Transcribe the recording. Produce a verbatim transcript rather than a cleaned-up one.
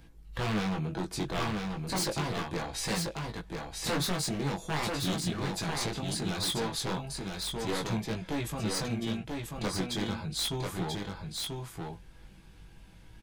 当然我们都知道，当然我们都知道，这是爱的表现，这是爱的表现。就算是没有话题，你会找些东西来说说，只要听见对方的声音，都会觉得很舒服，都会觉得很舒服。